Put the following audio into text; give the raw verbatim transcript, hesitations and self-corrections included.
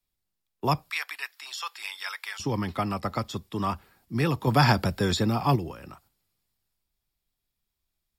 Lappia pidettiin sotien jälkeen Suomen kannalta katsottuna melko vähäpätöisenä alueena.